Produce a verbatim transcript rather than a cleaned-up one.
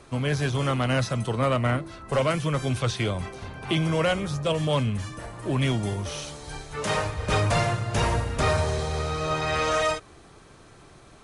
Només és una amenaça amb tornar demà, però abans una confessió. Ignorants del món, uniu-vos.